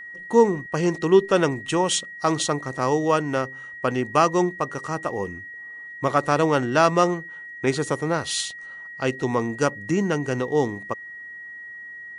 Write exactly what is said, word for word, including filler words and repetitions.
Kung pahintulutan ng Diyos ang sangkatauhan na panibagong pagkakataon, makatarungan lamang na si Satanas ay tumanggap din ng ganoong pag-